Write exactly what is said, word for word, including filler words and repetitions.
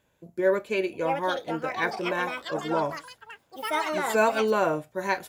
barricaded your heart in the aftermath of loss. You fell in love, you fell in love perhaps